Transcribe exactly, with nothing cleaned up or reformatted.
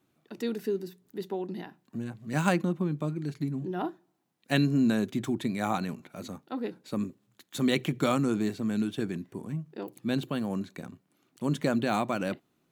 Og det er jo det fede ved, ved sporten her. Ja, jeg har ikke noget på min bucket list lige nu. Nå? Anden uh, de to ting, jeg har nævnt. Altså, okay. som, som jeg ikke kan gøre noget ved, som jeg er nødt til at vente på. Ikke? Jo. Vandspring og rundskærm. Rundskærm, det arbejder jeg